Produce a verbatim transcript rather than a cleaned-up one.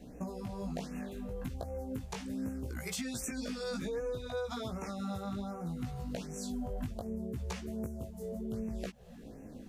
reaches to the heavens.